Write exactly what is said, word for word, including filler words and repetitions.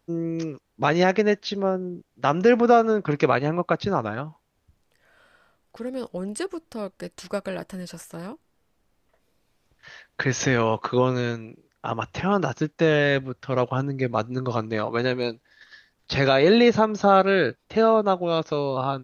음, 많이 하긴 했지만 남들보다는 그렇게 많이 한 것 같진 않아요. 그러면 언제부터 이렇게 두각을 나타내셨어요? 글쎄요, 그거는 아마 태어났을 때부터라고 하는 게 맞는 것 같네요. 왜냐면 제가 일, 이, 삼, 사를 태어나고 나서 한